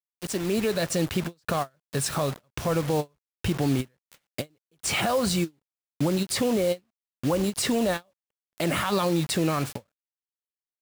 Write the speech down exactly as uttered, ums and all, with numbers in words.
It's a meter that's in people's car. It's called a portable people meter. And it tells you when you tune in, when you tune out, and how long you tune on for.